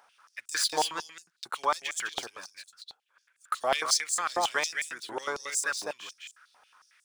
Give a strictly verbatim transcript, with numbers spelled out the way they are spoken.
At this moment, the coadjutor was announced. A cry of surprise ran through the royal assemblage.